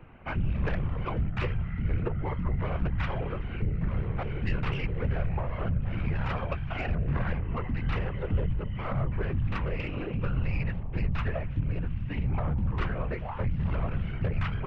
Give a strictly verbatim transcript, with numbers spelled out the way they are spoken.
I stand so dead in the work around the corner. I still keep it at my auntie house. Get it right when we dance and let the Pyrex play. Believe this bitch asked me to see my grill. They say start a state.